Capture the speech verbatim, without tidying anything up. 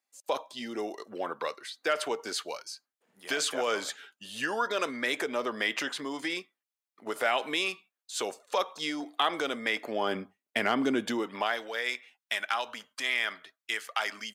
fuck you to Warner Brothers. That's what this was. Yeah, this definitely. was, you were going to make another Matrix movie without me, so fuck you. I'm going to make one, and I'm going to do it my way, and I'll be damned if I leave